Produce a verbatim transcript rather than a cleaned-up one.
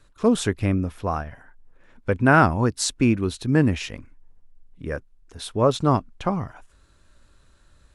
Closer came the flyer, but now its speed was diminishing. Yet this was not Tarth.